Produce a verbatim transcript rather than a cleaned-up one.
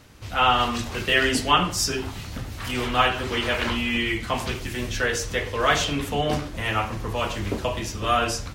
um, that there is one. So you'll note that we have a new conflict of interest declaration form, and I can provide you with copies of those.